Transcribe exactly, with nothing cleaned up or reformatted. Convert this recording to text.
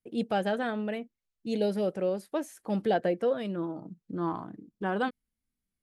y pasas hambre y los otros pues con plata y todo y no, no, la verdad